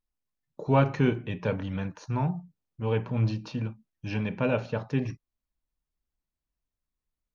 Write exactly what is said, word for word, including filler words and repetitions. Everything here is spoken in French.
Quoique établi maintenant, me répondit-il, je n'ai pas la fierté du